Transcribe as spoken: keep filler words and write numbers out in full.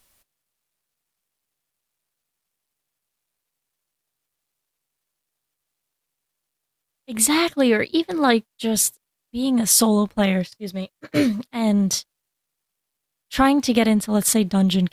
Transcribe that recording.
Exactly, or even like just being a solo player, excuse me, and trying to get into, let's say, dungeon